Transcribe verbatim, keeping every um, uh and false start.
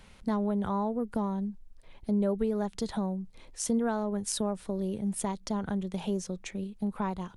Now when all were gone, and nobody left at home, Cinderella went sorrowfully and sat down under the hazel tree and cried out,